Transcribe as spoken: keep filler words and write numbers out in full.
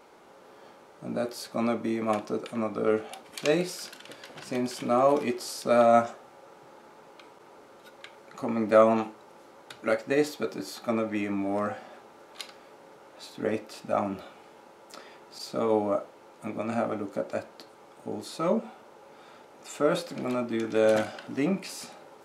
and that's gonna be mounted another place, since now it's uh, coming down like this, but it's gonna be more straight down. So uh, I'm gonna have a look at that also. First I'm gonna do the links.